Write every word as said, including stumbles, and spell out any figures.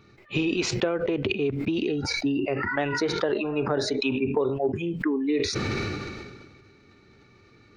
He started a PhD at Manchester University before moving to Leeds.